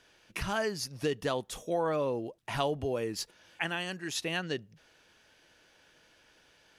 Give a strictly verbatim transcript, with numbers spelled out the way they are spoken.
Because the Del Toro Hellboys, and I understand that